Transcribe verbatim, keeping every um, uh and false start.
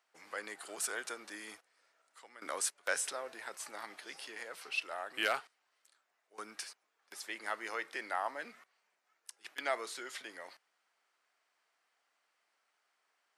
Meine Großeltern, die kommen aus Breslau, die hat es nach dem Krieg hierher verschlagen. Ja. Und deswegen habe ich heute den Namen. Ich bin aber Söflinger.